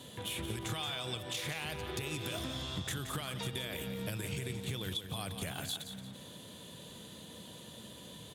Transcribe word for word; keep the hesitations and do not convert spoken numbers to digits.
The trial of Chad Daybell, True Crime Today, and the Hidden Killers podcast.